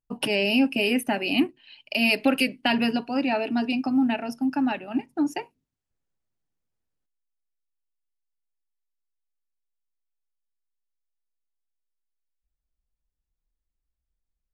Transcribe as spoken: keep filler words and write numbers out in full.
Ok, ok, está bien. Eh, porque tal vez lo podría ver más bien como un arroz con camarones, no sé.